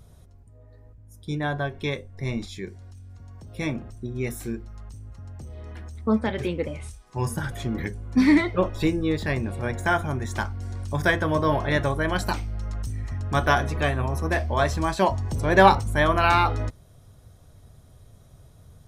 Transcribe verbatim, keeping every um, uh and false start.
好きなだけ店主兼 イーエス コンサルティングです。コンサルティングの新入社員の佐々木沙羅さんでした。お二人ともどうもありがとうございました。また次回の放送でお会いしましょう。それではさようなら。